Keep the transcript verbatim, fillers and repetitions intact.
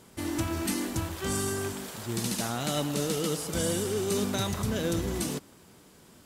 dương ta mơ sơ tam nơi